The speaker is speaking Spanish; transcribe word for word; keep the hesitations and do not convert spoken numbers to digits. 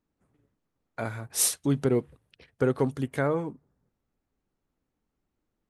Ajá. Uy, pero, pero complicado.